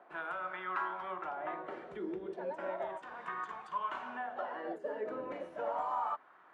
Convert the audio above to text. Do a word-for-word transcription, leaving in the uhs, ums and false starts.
เธอไม่รู้เมื่อไรดูทั้งเธอให้เธอคิดถึงทนนะแต่เธอก็ไม่สน